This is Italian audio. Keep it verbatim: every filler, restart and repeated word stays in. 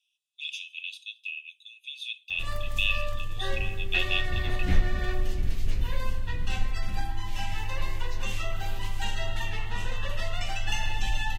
Il giovane ascoltava con viso intento e alto, mostrando ben atto di fede.